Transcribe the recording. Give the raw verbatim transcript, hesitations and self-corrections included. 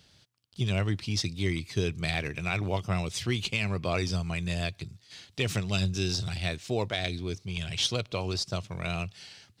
you know, every piece of gear you could mattered. And I'd walk around with three camera bodies on my neck and different lenses. And I had four bags with me and I schlepped all this stuff around.